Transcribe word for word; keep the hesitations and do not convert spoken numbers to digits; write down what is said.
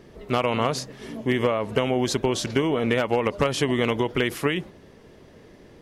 Not on us. We've uh, done what we're supposed to do, and they have all the pressure. We're going to go play free.